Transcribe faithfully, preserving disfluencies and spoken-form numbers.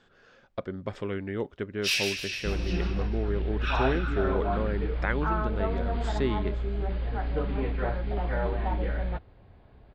Up in Buffalo, New York, W W F holds this show in the Memorial Auditorium for nine thousand, and they uh, see